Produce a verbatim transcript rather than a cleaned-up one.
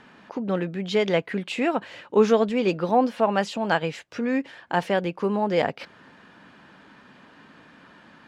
coupe dans le budget de la culture. Aujourd'hui, les grandes formations n'arrivent plus à faire des commandes et à créer